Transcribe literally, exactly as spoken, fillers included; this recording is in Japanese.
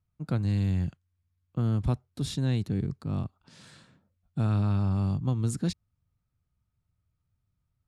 なんかね、うん、パッとしないというか、ああ、ま、難し